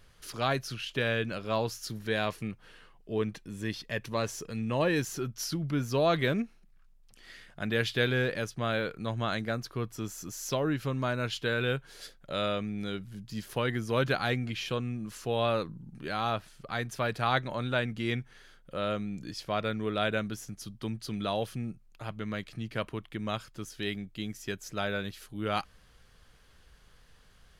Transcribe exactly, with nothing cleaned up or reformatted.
freizustellen, rauszuwerfen und sich etwas Neues zu besorgen. An der Stelle erstmal nochmal ein ganz kurzes Sorry von meiner Stelle. Ähm, die Folge sollte eigentlich schon vor ja, ein, zwei Tagen online gehen. Ähm, ich war da nur leider ein bisschen zu dumm zum Laufen, habe mir mein Knie kaputt gemacht, deswegen ging es jetzt leider nicht früher.